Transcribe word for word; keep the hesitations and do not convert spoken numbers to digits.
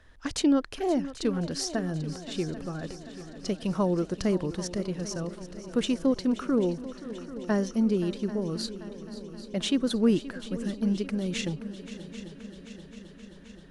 "I do not care to understand," she replied, taking hold of the table to steady herself, for she thought him cruel, as indeed he was, and she was weak with her indignation.